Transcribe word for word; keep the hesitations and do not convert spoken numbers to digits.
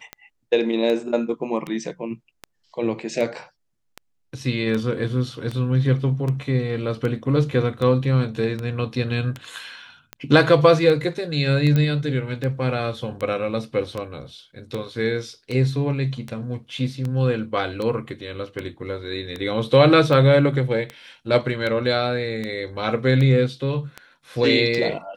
terminas dando como risa con, con lo que saca. Sí, eso, eso es, eso es muy cierto porque las películas que ha sacado últimamente Disney no tienen la capacidad que tenía Disney anteriormente para asombrar a las personas. Entonces, eso le quita muchísimo del valor que tienen las películas de Disney. Digamos, toda la saga de lo que fue la primera oleada de Marvel y esto Sí, fue claro.